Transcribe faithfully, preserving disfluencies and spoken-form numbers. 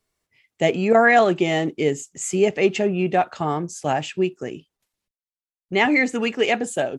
That U R L again is cfhou.com slash weekly. Now here's the weekly episode.